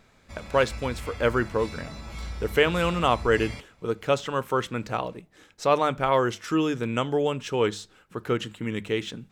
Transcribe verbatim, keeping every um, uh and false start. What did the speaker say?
at price points for every program. They're family-owned and operated with a customer-first mentality. Sideline Power is truly the number one choice for coaching communication.